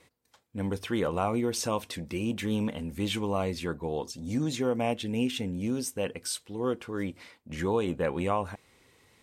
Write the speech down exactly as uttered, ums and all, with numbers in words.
Number three, allow yourself to daydream and visualize your goals. Use your imagination. Use that exploratory joy that we all have.